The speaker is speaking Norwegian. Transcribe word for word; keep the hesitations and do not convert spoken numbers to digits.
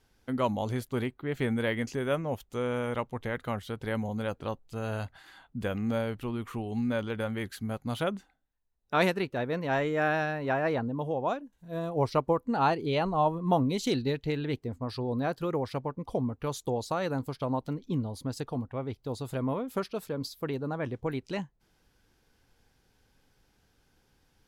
en gammel historikk vi finner egentlig i den, ofte rapportert kanskje tre måneder etter at uh, den uh, produksjonen eller den virksomheten har skjedd. Ja, helt riktig, Eivind. Jeg, jeg er enig med Håvard. Uh, årsrapporten er en av mange kilder til viktig informasjon. Jeg tror årsrapporten kommer til å stå seg i den forstand at den innholdsmessig kommer til å være viktig også fremover, først og fremst fordi den er veldig pålitelig.